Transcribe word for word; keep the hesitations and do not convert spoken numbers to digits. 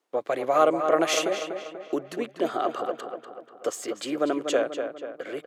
स्वपरिवारं प्रणश्य उद्विग्नः अभवत्। तस्य जीवनं च रिक्तम्